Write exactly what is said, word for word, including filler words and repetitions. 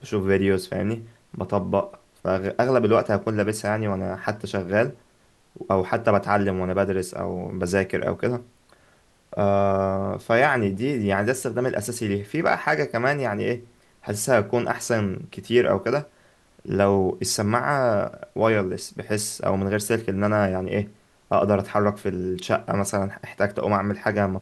بشوف فيديوز فاهمني، بطبق. فاغلب الوقت هكون لابسها يعني وانا حتى شغال، او حتى بتعلم وانا بدرس او بذاكر او كده. آه فيعني دي يعني ده الاستخدام الاساسي ليه. في بقى حاجه كمان يعني ايه، حاسسها هتكون احسن كتير او كده، لو السماعه وايرلس بحس او من غير سلك، ان انا يعني ايه اقدر اتحرك في الشقه مثلا، احتاجت اقوم اعمل حاجه